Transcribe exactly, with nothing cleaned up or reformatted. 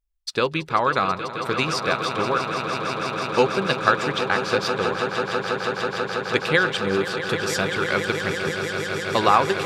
Still be powered on for these steps to work. Open the cartridge access door. The carriage moves to the center of the printer. Allow the